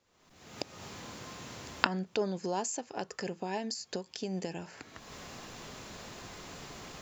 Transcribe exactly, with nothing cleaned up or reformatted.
антон власов открываем сто киндеров